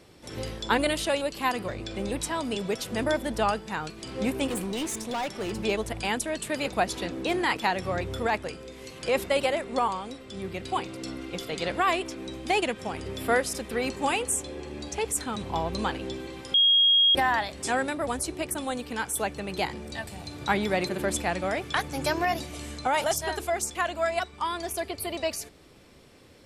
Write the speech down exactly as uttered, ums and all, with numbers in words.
I'm going to show you a category. Then you tell me which member of the dog pound you think is least likely to be able to answer a trivia question in that category correctly. If they get it wrong, you get a point. If they get it right, they get a point. First to three points takes home all the money. Got it. Now remember, once you pick someone, you cannot select them again. Okay. Are you ready for the first category? I think I'm ready. All right, let's so. put the first category up on the Circuit City big screen.